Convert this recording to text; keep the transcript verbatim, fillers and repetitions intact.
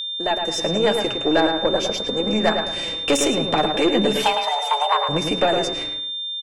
la artesanía circular o la sostenibilidad que se imparten en el centro de municipales